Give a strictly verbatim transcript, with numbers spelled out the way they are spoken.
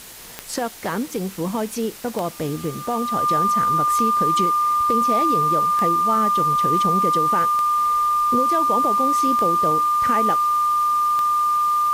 削減政府開支，不過被聯邦財長查默斯拒絕，並且形容係嘩眾取寵嘅做法。澳洲廣播公司報導，泰勒